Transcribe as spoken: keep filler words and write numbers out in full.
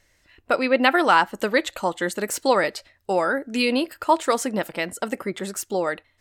But we would never laugh at the rich cultures that explore it, or the unique cultural significance of the creatures explored.